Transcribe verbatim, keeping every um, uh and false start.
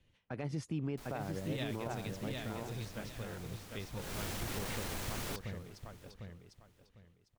Against his teammate pa, against his right? Yeah, against, against, yeah, against his best player in baseball. He's probably best player in baseball.